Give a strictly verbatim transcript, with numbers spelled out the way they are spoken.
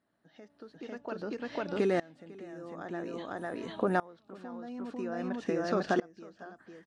Gestos y recuerdos, y recuerdos que le dan sentido, que le dan sentido a, la vida, a la vida. Con la voz profunda y emotiva de Mercedes Sosa, la pieza